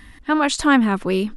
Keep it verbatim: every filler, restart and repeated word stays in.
How much time have we?